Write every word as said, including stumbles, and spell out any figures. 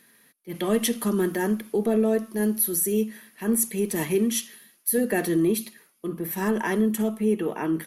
Der deutsche Kommandant Oberleutnant zur See Hans-Peter Hinsch zögerte nicht und befahl einen Torpedoangriff